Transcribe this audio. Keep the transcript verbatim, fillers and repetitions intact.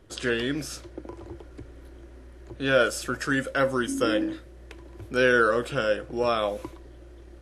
James? Yes, retrieve everything. There, okay, wow.